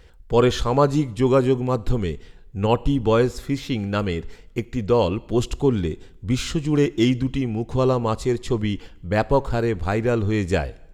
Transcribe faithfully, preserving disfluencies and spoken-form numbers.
পরে সামাজিক যোগাযোগ মাধ্যমে নটি বয়েজ ফিশিং নামের একটি দল পোস্ট করলে বিশ্বজুড়ে এই দুটি মুখওয়ালা মাছের ছবি ব্যাপক হারে ভাইরাল হয়ে যায়